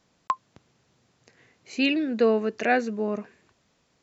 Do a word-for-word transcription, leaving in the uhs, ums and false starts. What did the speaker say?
фильм довод разбор